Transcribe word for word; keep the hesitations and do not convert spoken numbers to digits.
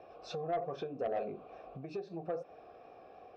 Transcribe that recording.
সোহরাব হোসেন জালালী। বিশেষ মুফাসসির